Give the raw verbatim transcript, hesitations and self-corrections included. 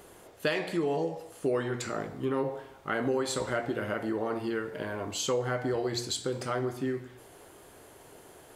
Thank you all for your time. You know, I'm always so happy to have you on here, and I'm so happy always to spend time with you.